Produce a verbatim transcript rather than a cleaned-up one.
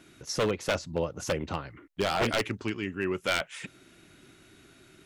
so accessible at the same time. Yeah, I, I completely agree with that.